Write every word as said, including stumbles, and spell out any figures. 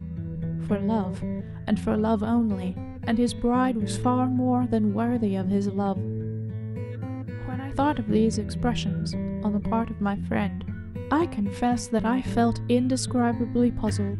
For love, and for love only, and his bride was far more than worthy of his love. When I thought of these expressions on the part of my friend, I confess that I felt indescribably puzzled.